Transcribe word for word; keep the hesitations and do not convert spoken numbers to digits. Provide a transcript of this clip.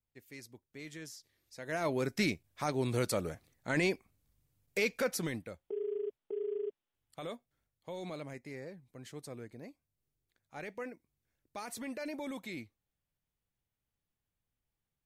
Facebook pages सगळ्यावरती हा गोंधळ चालू आहे. आणि एकच मिनिटं. हॅलो. हो मला माहिती आहे, पण शो चालू आहे की नाही? अरे पण पाच मिनिटांनी बोलू की.